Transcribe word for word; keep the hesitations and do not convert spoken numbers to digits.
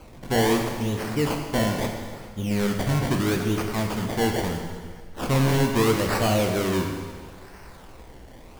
So the sixth sense, in the intensity of this concentration, suddenly gave a sigh of relief.